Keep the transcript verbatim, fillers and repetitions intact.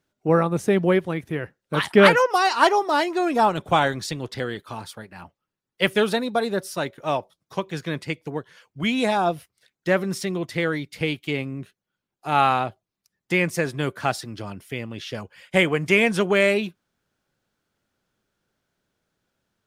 We're on the same wavelength here. That's good. I, I don't mind. I don't mind going out and acquiring Singletary at cost right now. If there's anybody that's like, oh, Cook is going to take the work. We have Devin Singletary taking, uh, Dan says no cussing, John, family show. Hey, when Dan's away,